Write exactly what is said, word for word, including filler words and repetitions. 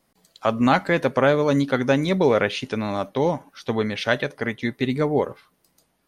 Однако это правило никогда не было рассчитано на то, чтобы мешать открытию переговоров.